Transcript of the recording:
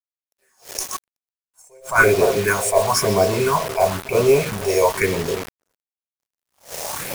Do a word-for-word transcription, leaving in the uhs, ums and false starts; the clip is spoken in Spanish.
Fue padre del famoso marino Antonio de Oquendo.